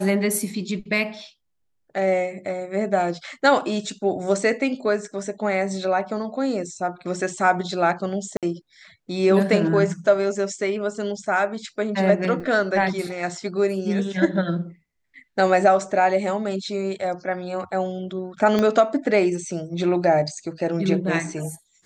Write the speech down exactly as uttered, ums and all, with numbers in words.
trazendo esse feedback. É, é verdade. Não, e tipo, você tem coisas que você conhece de lá que eu não conheço, sabe? Que você sabe de lá que eu não sei. E eu tenho coisas que Aham. talvez eu sei e você não sabe, tipo, a gente É vai trocando aqui, verdade. né, as figurinhas. Sim, aham. Não, mas a Austrália realmente é para mim é um do tá no meu top três assim de lugares que eu quero um De dia conhecer. lugares.